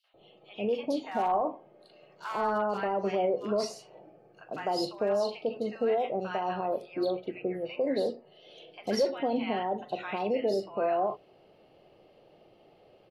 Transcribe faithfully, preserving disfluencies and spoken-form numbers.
And you can tell uh, by the way it looks, by the soil sticking to it, and by how it feels between your fingers. And this one had a tiny bit of soil